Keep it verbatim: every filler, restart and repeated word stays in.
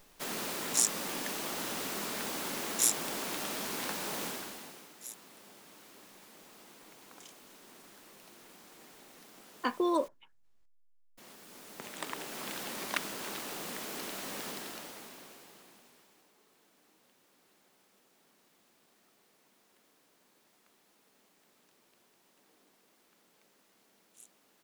Aku